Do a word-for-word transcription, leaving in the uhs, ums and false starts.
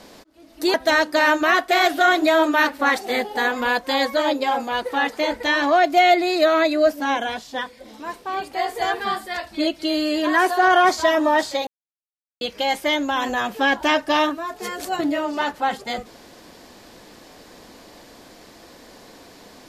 Kitaka matezonyo magfastetta, matezonyo magfastetta, hogy Elion jó szarassa. Kiki na szarassa moshe. Kike semana fataka, matezonyo magfastetta.